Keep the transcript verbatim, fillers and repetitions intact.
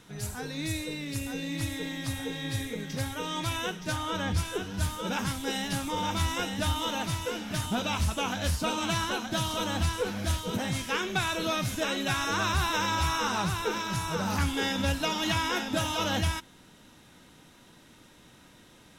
علی کرامت داره به همه امامت داره به به اصالت داره پیغمبر گفته به همه ولایت داره